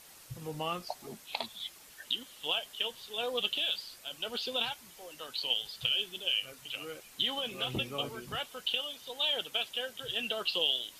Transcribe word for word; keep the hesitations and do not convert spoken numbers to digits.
I'm a monster. You flat killed Slayer with a kiss. I've never seen that happen before in Dark Souls. Today's the day. Good job. You win nothing but regret for killing Slayer, the best character in Dark Souls.